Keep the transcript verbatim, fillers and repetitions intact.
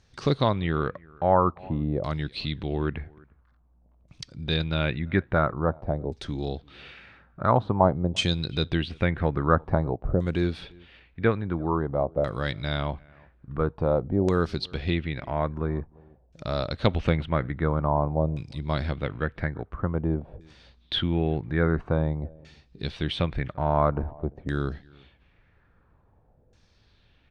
click on your R key on your keyboard, then uh, you get that rectangle tool. I also might mention that there's a thing called the rectangle primitive. You don't need to worry about that right now, but uh, be aware if it's behaving oddly. Uh, a couple things might be going on. One, you might have that rectangle primitive tool. The other thing, if there's something odd with your